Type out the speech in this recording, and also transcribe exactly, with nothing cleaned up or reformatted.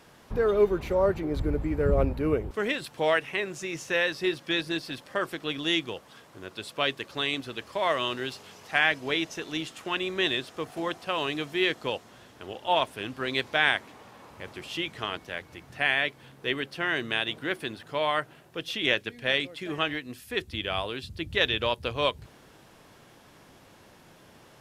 Their overcharging is going to be their undoing. For his part, Hensey says his business is perfectly legal and that despite the claims of the car owners, TAG waits at least twenty minutes before towing a vehicle and will often bring it back. After she contacted TAG, they returned Maddie Griffin's car, but she had to pay two hundred fifty dollars to get it off the hook.